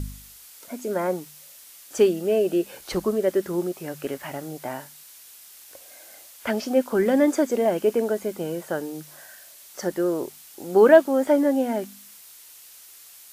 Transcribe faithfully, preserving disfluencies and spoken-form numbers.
하지만 제 이메일이 조금이라도 도움이 되었기를 바랍니다. 당신의 곤란한 처지를 알게 된 것에 대해선 저도 뭐라고 설명해야 할지